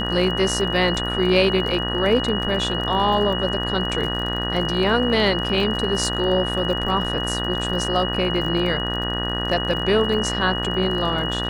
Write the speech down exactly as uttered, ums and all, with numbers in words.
This event created a great impression all over the country, and young men came to the school for the prophets, which was located near, that the buildings had to be enlarged.